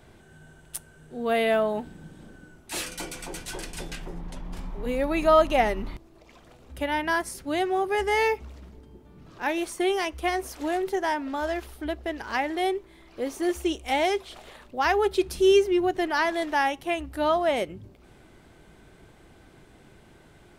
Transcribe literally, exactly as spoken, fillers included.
Well, here we go again. Can I not swim over there? Are you saying I can't swim to that mother flippin' island? Is this the edge? Why would you tease me with an island that I can't go in?